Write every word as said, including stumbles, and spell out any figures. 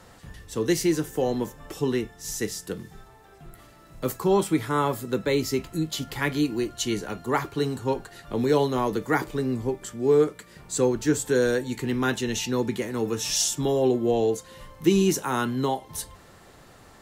So this is a form of pulley system. Of course, we have the basic uchikagi, which is a grappling hook, and we all know how the grappling hooks work. So just uh, you can imagine a shinobi getting over smaller walls. These are not